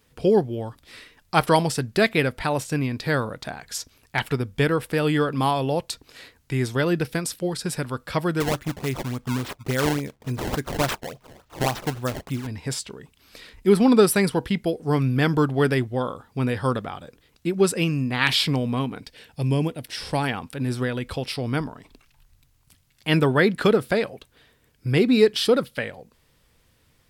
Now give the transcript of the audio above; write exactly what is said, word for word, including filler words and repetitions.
poor war, after almost a decade of Palestinian terror attacks. After the bitter failure at Ma'alot, the Israeli Defense Forces had recovered their reputation with the most daring and successful hostage rescue in history. It was one of those things where people remembered where they were when they heard about it. It was a national moment, a moment of triumph in Israeli cultural memory. And the raid could have failed. Maybe it should have failed.